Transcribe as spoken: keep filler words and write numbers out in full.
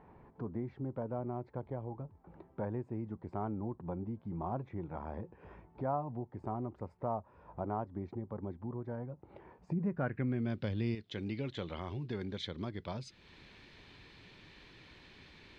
तो देश में पैदा अनाज का क्या होगा? पहले से ही जो किसान नोटबंदी की मार झेल रहा है, क्या वो किसान अब सस्ता अनाज बेचने पर मजबूर हो जाएगा? सीधे कार्यक्रम में मैं पहले चंडीगढ़ चल रहा हूँ, देवेंद्र शर्मा के पास।